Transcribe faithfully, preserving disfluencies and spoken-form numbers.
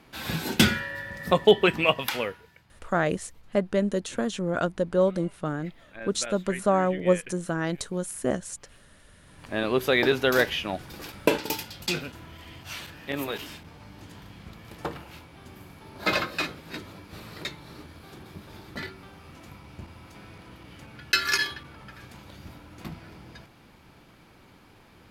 Holy muffler. Price had been the treasurer of the building fund, which the bazaar was designed to assist. And it looks like it is directional. Inlets.